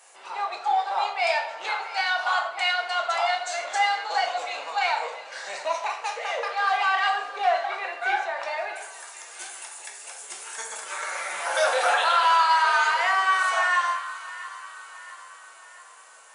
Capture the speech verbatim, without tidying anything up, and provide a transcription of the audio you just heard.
You be calling the female. Give us down by the pound up by yesterday. Trail to let them be clear. Yo, yo, that was good. You get a t-shirt, baby.